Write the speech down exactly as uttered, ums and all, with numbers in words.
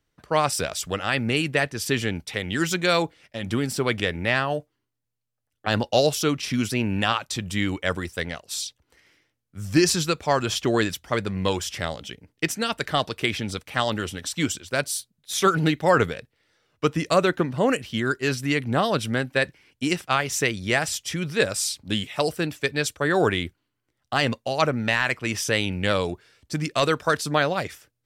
process. When I made that decision ten years ago and doing so again now, I'm also choosing not to do everything else. This is the part of the story that's probably the most challenging. It's not the complications of calendars and excuses. That's certainly part of it. But the other component here is the acknowledgement that if I say yes to this, the health and fitness priority, I am automatically saying no to the other parts of my life.